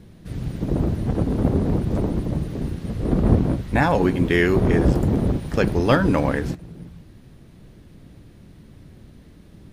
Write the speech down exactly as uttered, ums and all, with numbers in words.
Now what we can do is click Learn Noise,